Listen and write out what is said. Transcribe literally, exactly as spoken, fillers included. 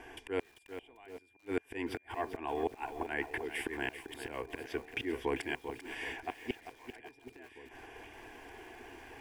specialized is one of the things I harp on a lot when I coach freelancers. So that's a beautiful example. Uh,